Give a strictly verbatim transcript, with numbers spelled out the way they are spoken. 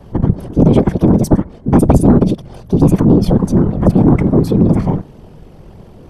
qui est de jeunes africains de la diaspora, basés précisément en Belgique, qui vivent des efforts sur le continent et particulièrement au Cameroun, sur les affaires.